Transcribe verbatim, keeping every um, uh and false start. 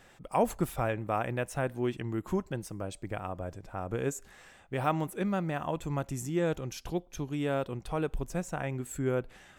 aufgefallen war in der Zeit, wo ich im Recruitment zum Beispiel gearbeitet habe, ist, wir haben uns immer mehr automatisiert und strukturiert und tolle Prozesse eingeführt.